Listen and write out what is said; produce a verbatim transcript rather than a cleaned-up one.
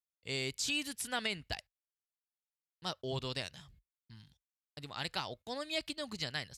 えー、チーズツナ明太。まあ、王道だよな。うん。でもあれか、お好み焼きの具じゃないの。